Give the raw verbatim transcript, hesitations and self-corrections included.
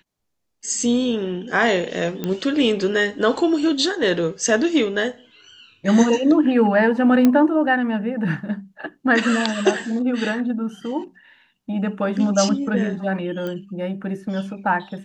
Sim, ah, é, é muito lindo, né? Não como o Rio de Janeiro. Você é do Rio, né? Eu morei no Rio, é, eu já morei em tanto lugar na minha vida, mas não, eu nasci no Rio Grande do Sul e depois mudamos para o Rio de Mentira. Janeiro, né? E aí por isso meu sotaque,